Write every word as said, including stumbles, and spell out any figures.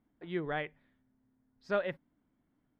you, right? So if